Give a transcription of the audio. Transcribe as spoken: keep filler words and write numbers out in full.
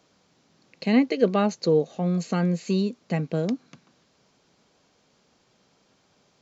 Can I take a bus to Hong San See Temple?